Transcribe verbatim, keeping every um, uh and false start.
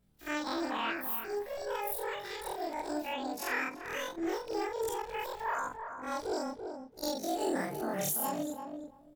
Hi, Anywhere else? Including those who are actively looking for a new job, but might be open to the perfect role, like me. Give it a month over seventy.